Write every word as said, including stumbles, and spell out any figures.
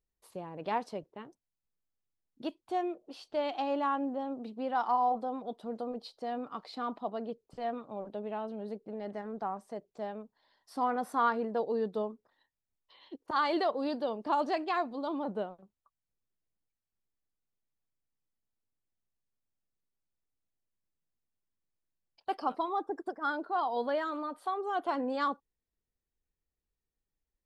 yani gerçekten. Gittim işte eğlendim, bir bira aldım, oturdum içtim. Akşam pub'a gittim, orada biraz müzik dinledim, dans ettim. Sonra sahilde uyudum. Sahilde uyudum, kalacak yer bulamadım. İşte kafama tıktı kanka, olayı anlatsam zaten niye